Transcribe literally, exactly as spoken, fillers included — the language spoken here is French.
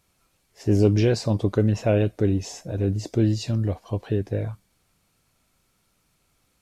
Ces objets sont au commissariat de police, à la disposition de leurs propriétaires.